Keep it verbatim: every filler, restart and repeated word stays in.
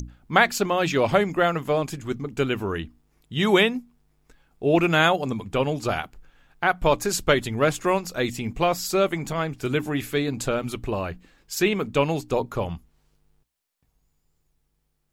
Maximise your home ground advantage with McDelivery. You in? Order now on the McDonald's app. At participating restaurants, eighteen plus, serving times, delivery fee and terms apply. See mcdonalds dot com.